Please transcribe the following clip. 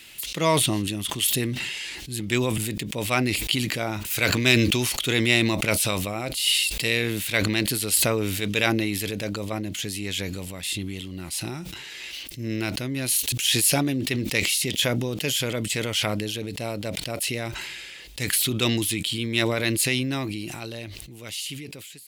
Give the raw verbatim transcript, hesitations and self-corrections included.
prozą. W związku z tym było wytypowanych kilka fragmentów, które miałem opracować. Te fragmenty zostały wybrane i zredagowane przez Jerzego właśnie Bielunasa. Natomiast przy samym tym tekście trzeba było też robić roszady, żeby ta adaptacja tekstu do muzyki miała ręce i nogi, ale właściwie to wszystko